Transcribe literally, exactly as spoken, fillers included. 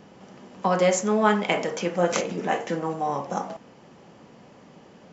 or there's no one at the table that you like to know more about